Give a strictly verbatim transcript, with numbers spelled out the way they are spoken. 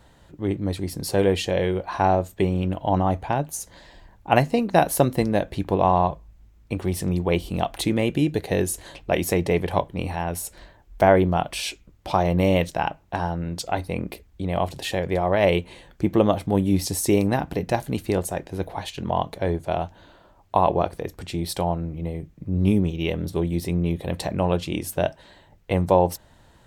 re- most recent solo show have been on iPads. And I think that's something that people are increasingly waking up to, maybe, because, like you say, David Hockney has very much pioneered that. And I think, you know, after the show at the R A, people are much more used to seeing that, but it definitely feels like there's a question mark over artwork that is produced on, you know, new mediums or using new kind of technologies that involves